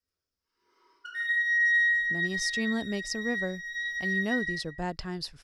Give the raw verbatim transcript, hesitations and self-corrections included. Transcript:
Many a streamlet makes a river, and you know these are bad times for